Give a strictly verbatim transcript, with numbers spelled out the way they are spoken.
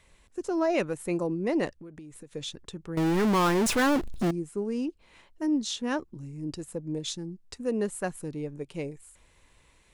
The delay of a single minute would be sufficient to bring your minds round easily and gently into submission to the necessity of the case.